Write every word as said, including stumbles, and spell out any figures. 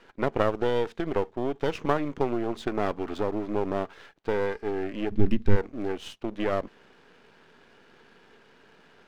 naprawdę w tym roku też ma imponujący nabór, zarówno na te jednolite studia